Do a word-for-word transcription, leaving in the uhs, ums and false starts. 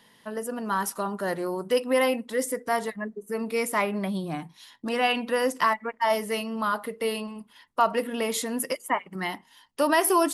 Journalism and mass com कर रही हो, देख मेरा इंटरेस्ट इतना जर्नलिज्म के साइड नहीं है। मेरा interest advertising, marketing, public relations इस साइड में है। तो मैं सोच